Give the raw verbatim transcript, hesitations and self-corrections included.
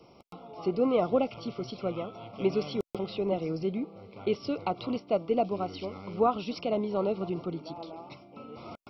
C'est donner un rôle actif aux citoyens, mais aussi aux fonctionnaires et aux élus, et ce, à tous les stades d'élaboration, voire jusqu'à la mise en œuvre d'une politique.